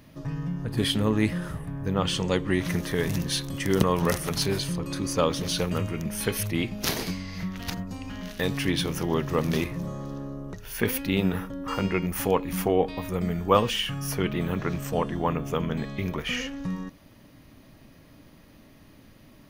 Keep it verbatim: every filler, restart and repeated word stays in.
Additionally, the National Library contains journal references for two thousand seven hundred fifty entries of the word Rumney, one thousand five hundred forty-four of them in Welsh, one thousand three hundred forty-one of them in English.